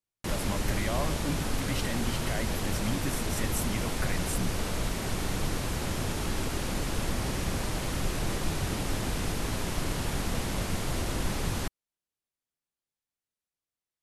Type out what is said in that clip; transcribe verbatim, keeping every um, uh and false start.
Das Material und die Beständigkeit des Windes setzen jedoch Grenzen.